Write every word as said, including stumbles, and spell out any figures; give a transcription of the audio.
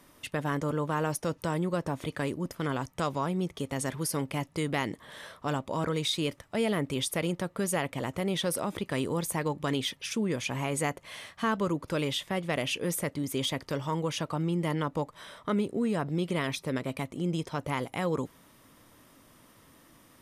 és bevándorló választotta a nyugat-afrikai útvonalat tavaly, mint kétezer-huszonkettőben. A lap arról is írt, a jelentés szerint a Közel-Keleten és az afrikai országokban is súlyos a helyzet. Háborúktól és fegyveres összetűzésektől hangosak a mindennapok, ami újabb migráns tömegeket indíthat el Európában.